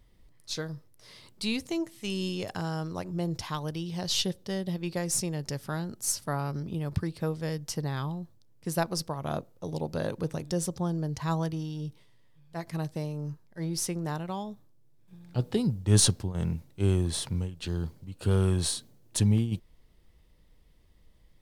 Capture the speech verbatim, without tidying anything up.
Sure. Do you think the um, like mentality has shifted? Have you guys seen a difference from, you know, pre-COVID to now? Because that was brought up a little bit with like discipline, mentality, that kind of thing. Are you seeing that at all? I think discipline is major because to me,